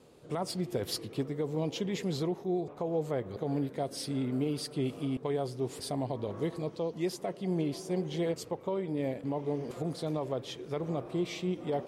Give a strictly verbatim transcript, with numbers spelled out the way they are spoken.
Plac Litewski, kiedy go wyłączyliśmy z ruchu kołowego, komunikacji miejskiej i pojazdów samochodowych, no to jest takim miejscem, gdzie spokojnie mogą funkcjonować zarówno piesi, jak